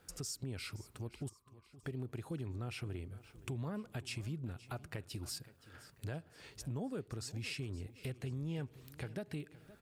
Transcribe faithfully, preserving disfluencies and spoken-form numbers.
смешивают. Вот теперь мы приходим в наше время. Туман, очевидно, откатился. Да? Новое просвещение — это не когда ты